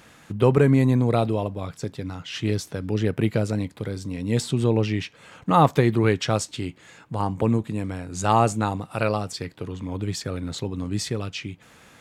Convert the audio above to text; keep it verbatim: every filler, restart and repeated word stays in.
dobre mienenú radu, alebo ak chcete na šieste Božie prikázanie, ktoré znie nesudzoložíš. No a v tej druhej časti vám ponúkneme záznam relácie, ktorú sme odvysielali na Slobodnom vysielači.